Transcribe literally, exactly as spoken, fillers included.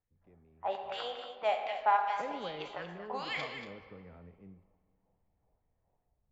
Give me. I think that the pharmacy Anyway, is I a know you good. probably know what's going on in